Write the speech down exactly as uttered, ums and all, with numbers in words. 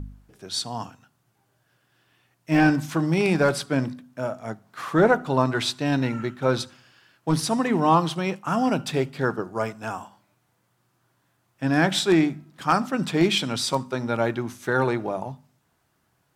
this on. And for me, that's been a, a critical understanding, because when somebody wrongs me, I want to take care of it right now. And actually, confrontation is something that I do fairly well.